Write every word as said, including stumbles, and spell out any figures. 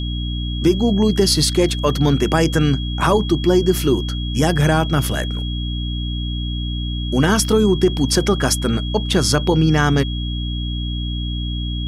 Vygooglujte si sketch od Monty Python How to play the flute, jak hrát na flétnu. U nástrojů typu Zettelkasten občas zapomínáme,